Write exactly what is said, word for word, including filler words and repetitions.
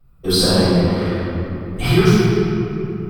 saying, here's